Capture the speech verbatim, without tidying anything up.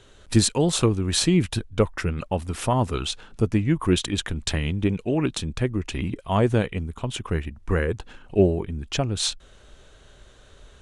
'Tis also the received doctrine of the Fathers that the Eucharist is contained in all its integrity either in the consecrated bread or in the chalice.